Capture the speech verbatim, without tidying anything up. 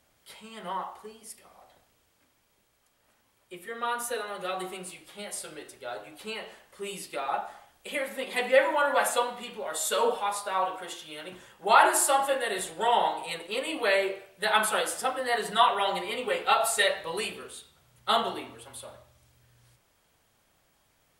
cannot please God. If your mind's set on ungodly things, you can't submit to God. You can't please God. Here's the thing. Have you ever wondered why some people are so hostile to Christianity? Why does something that is wrong in any way, that, I'm sorry, something that is not wrong in any way upset believers? Unbelievers, I'm sorry.